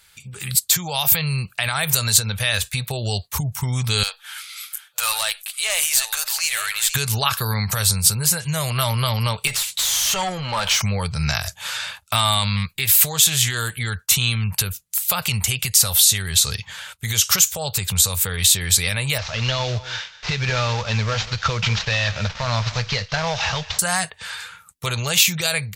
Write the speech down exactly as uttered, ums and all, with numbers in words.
too often, and I've done this in the past, people will poo-poo the, the like, yeah, he's a good leader and he's good locker room presence and this, no, no, no, no. It's so much more than that. Um, it forces your, your team to fucking take itself seriously, because Chris Paul takes himself very seriously. And yes, I know Thibodeau and the rest of the coaching staff and the front office, like, yeah, that all helps that. But unless you got a